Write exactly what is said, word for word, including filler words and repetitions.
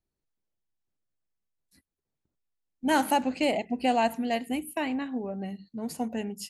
Não, sabe por quê? É porque lá as mulheres nem saem na rua, né? Não são permitidas.